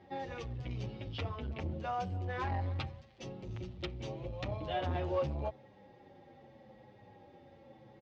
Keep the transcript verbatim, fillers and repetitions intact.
Last night that I was